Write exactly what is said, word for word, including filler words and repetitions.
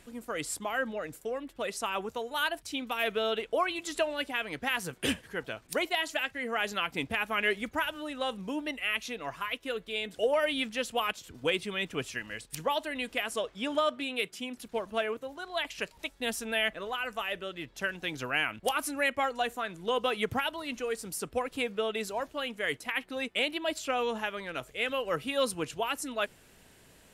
looking for a smarter, more informed playstyle with a lot of team viability, or you just don't like having a passive crypto. Wraith Ash, Valkyrie, Horizon, Octane, Pathfinder, you probably love movement, action, or high kill games, or you've just watched way too many Twitch streamers. Gibraltar, Newcastle, you love being a team support player with a little extra thickness in there and a lot of viability to turn things around. Watson, Rampart, Lifeline, Loba, you probably enjoy some support capabilities or playing very tactically, and you might struggle having enough ammo or heals, which Watson, Life